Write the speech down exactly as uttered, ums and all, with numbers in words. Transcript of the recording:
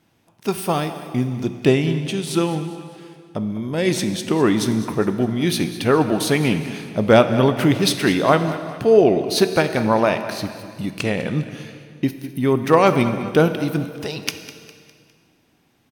The Fight in the Danger Zone. Amazing stories, incredible music, terrible singing about military history. I'm Paul. Sit back and relax if you can. If you're driving, don't even think.